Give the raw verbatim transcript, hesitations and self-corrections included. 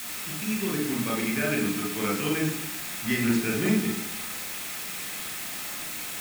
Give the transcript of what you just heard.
sentido de culpabilidad en nuestros corazones y en nuestras mentes.